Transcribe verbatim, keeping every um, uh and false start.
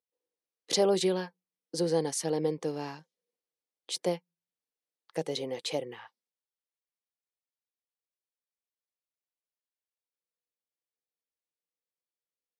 Přeložila Zuzana Selementová, čte Kateřina Černá.